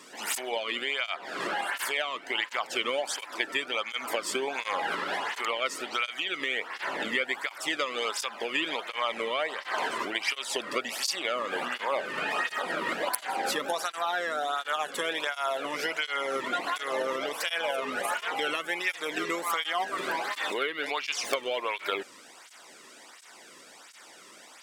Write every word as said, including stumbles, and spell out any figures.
Il faut arriver à faire que les quartiers nord soient traités de la même façon que le reste de la ville, mais il y a des quartiers dans le centre-ville, notamment à Noailles, où les choses sont très difficiles. Hein, donc, voilà. Si on pense à Noailles, à l'heure actuelle, il y a l'enjeu de, de l'hôtel, de l'avenir de l'îlot Feuillant. Oui, mais moi je suis favorable à l'hôtel.